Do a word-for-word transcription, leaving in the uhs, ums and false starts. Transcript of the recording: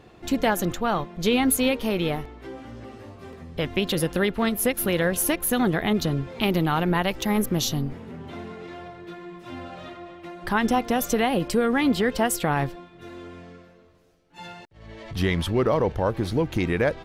two thousand twelve G M C Acadia. It features a three point six liter six-cylinder engine and an automatic transmission. Contact us today to arrange your test drive. James Wood Auto Park is located at